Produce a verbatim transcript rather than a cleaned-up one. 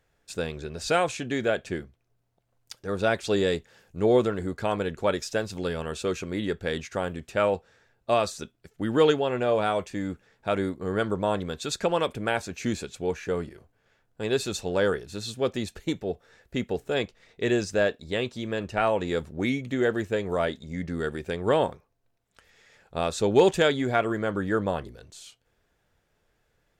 things. And the South should do that too. There was actually a Northerner who commented quite extensively on our social media page trying to tell us that if we really want to know how to how to remember monuments, just come on up to Massachusetts. We'll show you. I mean, this is hilarious. This is what these people people think. It is that Yankee mentality of we do everything right, you do everything wrong. Uh, so we'll tell you how to remember your monuments.